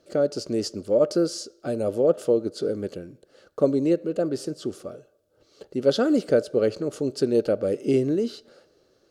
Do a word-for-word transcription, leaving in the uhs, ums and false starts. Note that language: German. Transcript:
des nächsten Wortes einer Wortfolge zu ermitteln, kombiniert mit ein bisschen Zufall. Die Wahrscheinlichkeitsberechnung funktioniert dabei ähnlich